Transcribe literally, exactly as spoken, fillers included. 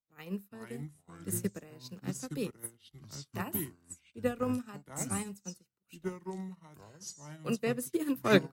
Reihenfolge des hebräischen Alphabets. Das wiederum hat zweiundzwanzig Buchstaben. Und wer bis hierhin folgen